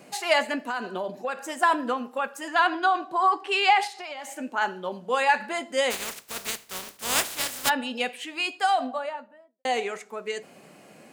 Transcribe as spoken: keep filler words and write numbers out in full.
Jeszcze jestem panną, chłopcy za mną, chłopcy za mną, póki jeszcze jestem panną, bo jak będę już kobietą, to się z wami nie przywitą, bo jak będę już kobietą.